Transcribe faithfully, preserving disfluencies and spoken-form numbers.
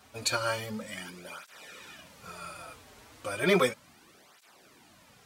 time, and uh, uh, but anyway.